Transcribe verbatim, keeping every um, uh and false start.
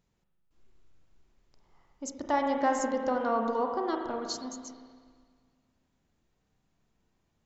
испытание газобетонного блока на прочность